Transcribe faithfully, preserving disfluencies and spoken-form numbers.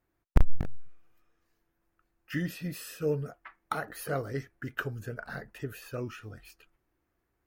Juice's son Akseli becomes an active socialist.